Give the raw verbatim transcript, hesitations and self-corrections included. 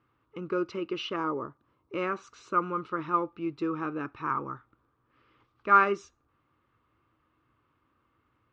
and go take a shower. Ask someone for help. You do have that power. Guys,